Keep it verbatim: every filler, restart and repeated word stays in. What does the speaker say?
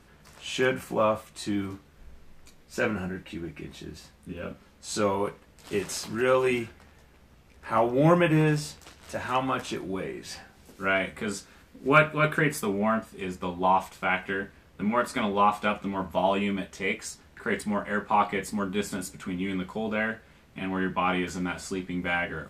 should fluff to seven hundred cubic inches. Yeah. So it's really how warm it is to how much it weighs. Right, because what, what creates the warmth is the loft factor. The more it's going to loft up, the more volume it takes. It creates more air pockets, more distance between you and the cold air, and where your body is in that sleeping bag or